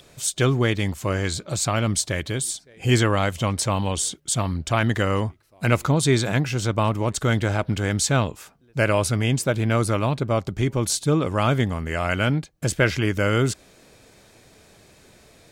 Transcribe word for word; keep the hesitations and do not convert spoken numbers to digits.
still waiting for his asylum status. He's arrived on Samos some time ago, and of course he's anxious about what's going to happen to himself. That also means that he knows a lot about the people still arriving on the island, especially those